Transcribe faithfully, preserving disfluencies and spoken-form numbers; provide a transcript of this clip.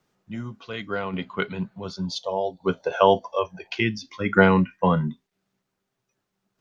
New playground equipment was installed with the help of the Kids Playground Fund.